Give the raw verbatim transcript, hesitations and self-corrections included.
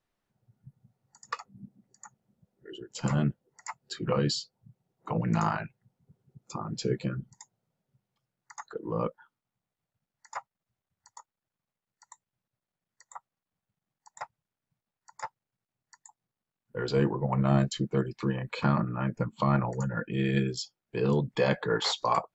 Here's our ten, two dice, going nine. Time ticking. Good luck. There's eight. We're going nine, two thirty-three and counting. Ninth and final winner is Bill Decker. Spot